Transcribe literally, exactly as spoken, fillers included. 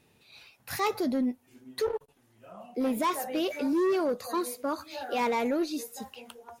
Traite de tous les aspects liés au transport et à la logistique.